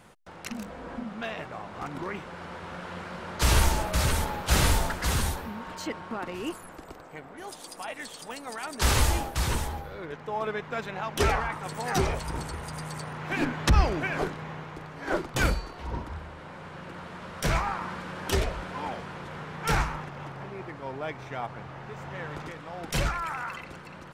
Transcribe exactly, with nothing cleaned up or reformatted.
Man, I'm hungry. Watch it, buddy. Can real spiders swing around the city? Oh, the thought of it doesn't help me crack the ball. I need to go leg shopping. This hair is getting old.